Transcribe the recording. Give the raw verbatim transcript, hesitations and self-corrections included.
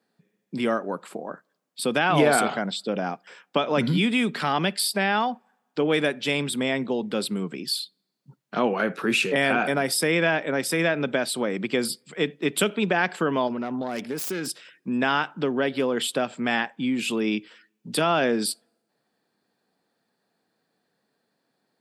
the artwork for. So that yeah. also kind of stood out. But like mm-hmm. you do comics now the way that James Mangold does movies. Oh, I appreciate and, that. And I say that, and I say that in the best way, because it, it took me back for a moment. I'm like, this is not the regular stuff Matt usually does.